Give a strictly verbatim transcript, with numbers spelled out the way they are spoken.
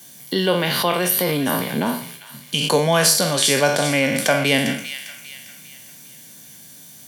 lo mejor de este binomio, ¿no? Y cómo esto nos lleva también, también